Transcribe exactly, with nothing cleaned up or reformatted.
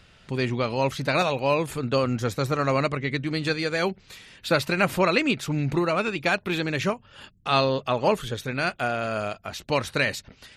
poder jugar a golf. Si t'agrada el golf, doncs estàs d'enhorabona perquè aquest diumenge, dia deu, s'estrena Fora Límits, un programa dedicat precisament a això, al, al golf, s'estrena a Esports tres.